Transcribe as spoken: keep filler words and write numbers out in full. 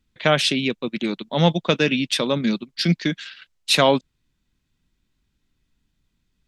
her şeyi yapabiliyordum. Ama bu kadar iyi çalamıyordum. Çünkü çal